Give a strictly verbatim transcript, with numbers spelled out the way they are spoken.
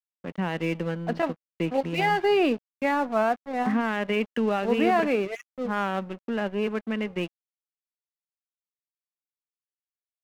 But हाँ red one अच्छा तो देख वो भी लिया। आ गई, क्या बात है यार। हाँ रेड टू आ वो गई भी है आ बट गई Red two? हाँ बिल्कुल आ गई है बट मैंने देख